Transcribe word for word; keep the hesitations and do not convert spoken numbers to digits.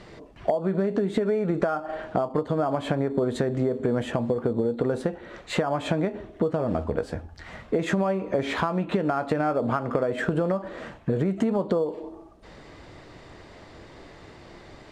অবিবাহিত হিসেবেই রিতা প্রথমে আমার সঙ্গে পরিচয় দিয়ে প্রেমের সম্পর্ক গড়ে তুলেছে। সে আমার সঙ্গে প্রতারণা করেছে। এই সময় স্বামীকে না চেনার ভান করায় সুজনও রীতিমতো